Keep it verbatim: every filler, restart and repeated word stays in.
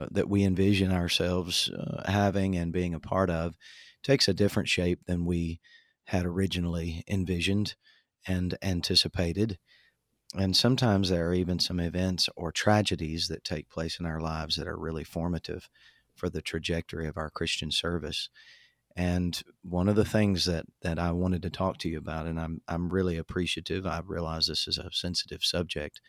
that we envision ourselves uh, having and being a part of takes a different shape than we had originally envisioned and anticipated. And sometimes there are even some events or tragedies that take place in our lives that are really formative for the trajectory of our Christian service. And one of the things that, that I wanted to talk to you about, and I'm I'm really appreciative, I realize this is a sensitive subject,